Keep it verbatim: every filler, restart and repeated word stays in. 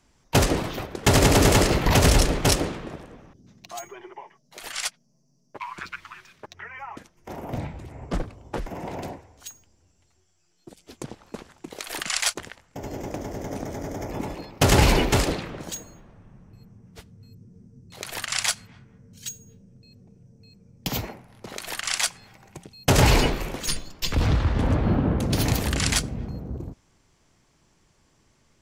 I'm planting the bomb. Bomb has been planted. Grenade out!